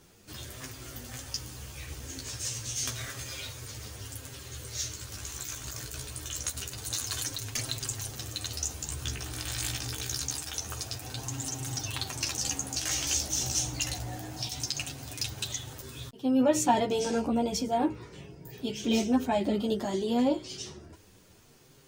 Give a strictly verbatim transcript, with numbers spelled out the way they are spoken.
Viewers, सारे बैंगनों को मैंने इसी तरह एक प्लेट में फ्राई करके निकाल लिया है।